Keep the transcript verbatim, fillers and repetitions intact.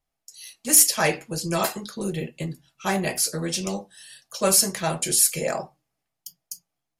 This type was not included in Hynek's original Close Encounters scale.